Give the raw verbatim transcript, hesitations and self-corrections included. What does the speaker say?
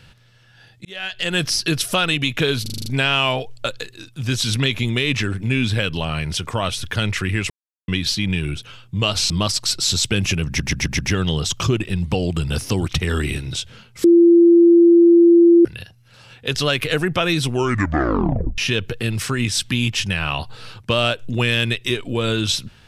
Yeah, and it's it's funny because now uh, this is making major news headlines across the country. Here's N B C News. Musk, Musk's suspension of j- j- j- journalists could embolden authoritarians. It's like everybody's worried about ship and free speech now. But when it was